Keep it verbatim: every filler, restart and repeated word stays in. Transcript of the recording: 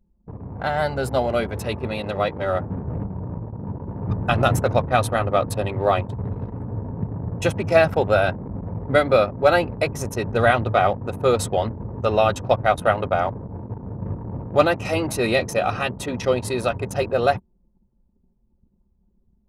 And there's no one overtaking me in the right mirror. And that's the Clubhouse roundabout turning right. Just be careful there. Remember, when I exited the roundabout, the first one, the large Clockhouse roundabout, when I came to the exit, I had two choices. I could take the left